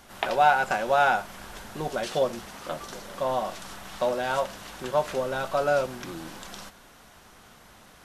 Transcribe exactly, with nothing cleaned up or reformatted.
แต่ว่าอาศัยว่าลูกหลายคนก็โตแล้วมีครอบครัวแล้วก็เริ่ม